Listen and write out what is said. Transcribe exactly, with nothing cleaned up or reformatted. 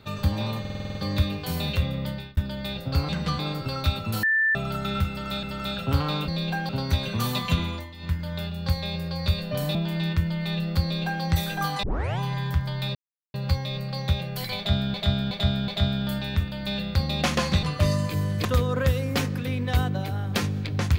Torre